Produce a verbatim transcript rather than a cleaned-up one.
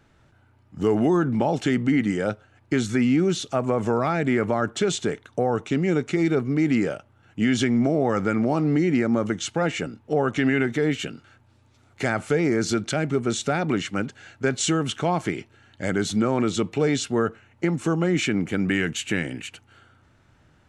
The word multimedia is the use of a variety of artistic or communicative media, using more than one medium of expression or communication. Cafe is a type of establishment that serves coffee and is known as a place where information can be exchanged.